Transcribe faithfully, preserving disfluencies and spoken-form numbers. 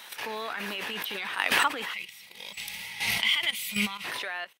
school, or maybe junior high, probably high school. I had a smock dress